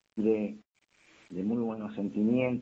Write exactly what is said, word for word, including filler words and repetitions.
de, de muy buenos sentimientos,